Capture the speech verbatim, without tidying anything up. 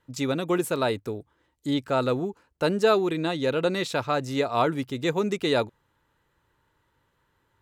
ಪುನರುಜ್ಜೀವನಗೊಳಿಸಲಾಯಿತು, ಈ ಕಾಲವು ತಂಜಾವೂರಿನ ಎರಡನೇ ಶಹಾಜಿಯ ಆಳ್ವಿಕೆಗೆ ಹೊಂದಿಕೆಯಾಗುತ್ತದೆ.